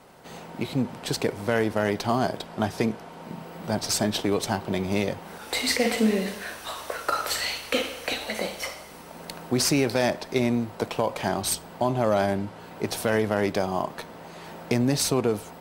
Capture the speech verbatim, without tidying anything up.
You can just get very, very tired, and I think that's essentially what's happening here. Too scared to move. Oh, for God's sake, get, get with it. We see Yvette in the clock house on her own. It's very, very dark. In this sort of